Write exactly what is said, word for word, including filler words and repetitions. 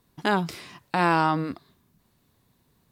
Ja. Um,